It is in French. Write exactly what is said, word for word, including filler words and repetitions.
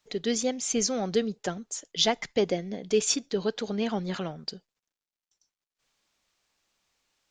Cette deuxième saison en demi-teinte, Jack Pedden décide de retourner en Irlande.